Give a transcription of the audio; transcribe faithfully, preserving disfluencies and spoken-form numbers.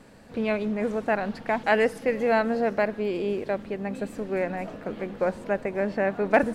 opinią innych Złota Rączka, ale stwierdziłam, że Barbie i Rob jednak zasługuje na jakikolwiek głos, dlatego że był bardzo